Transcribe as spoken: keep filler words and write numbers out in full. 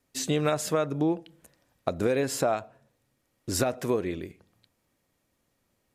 s ním na svadbu a dvere sa zatvorili.